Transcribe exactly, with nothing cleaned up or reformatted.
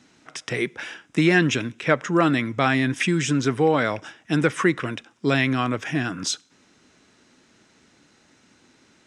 tape, the engine kept running by infusions of oil and the frequent laying on of hands.